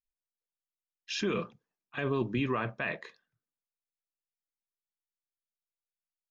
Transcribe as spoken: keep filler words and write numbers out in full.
Sure, I will be right back.